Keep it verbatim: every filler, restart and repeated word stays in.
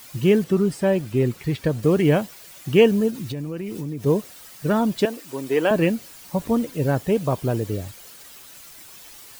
ᱜᱮᱞᱛᱩᱨᱩᱭᱥᱟᱭ ᱜᱮᱞ ᱠᱷᱨᱤᱥᱴᱟᱵᱫᱚ ᱨᱮᱭᱟᱜ ᱜᱮᱞᱢᱤᱫ ᱡᱟᱱᱩᱣᱟᱨᱤ ᱩᱱᱤ ᱫᱚ ᱨᱟᱢᱪᱟᱸᱫᱽ ᱵᱩᱱᱫᱮᱞᱟ ᱨᱮᱱ ᱦᱚᱯᱚᱱ ᱮᱨᱟᱛᱮ ᱵᱟᱯᱞᱟ ᱞᱮᱫᱮᱭᱟ ᱾